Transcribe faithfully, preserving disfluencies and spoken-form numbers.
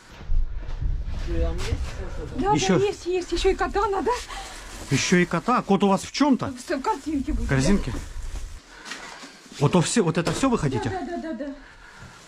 Да, еще... да, есть, есть. Еще и кота надо. Еще и кота? А кот у вас в чем-то? В корзинке будет. В корзинке? Да? Вот, все, вот это все вы хотите? Да, да, да, да.